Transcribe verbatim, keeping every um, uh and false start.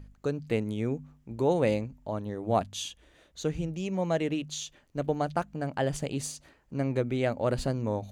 continue going on your watch. So, hindi mo marireach na pumatak ng alas sais ng gabi ang orasan mo